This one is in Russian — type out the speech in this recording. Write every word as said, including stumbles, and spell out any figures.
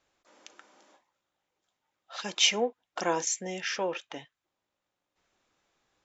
хочу красные шорты